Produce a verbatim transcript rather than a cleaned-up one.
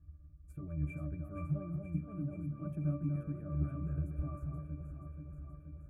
So when you're shopping for a home, you want to know as much about the area around it as possible.